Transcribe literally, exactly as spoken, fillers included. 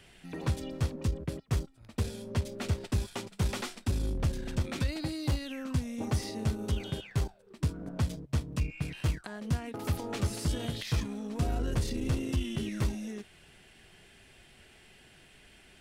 Maybe it'll lead to a night full of sexuality.